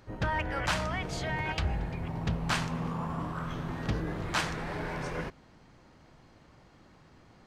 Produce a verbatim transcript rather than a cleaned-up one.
Like a bullet train.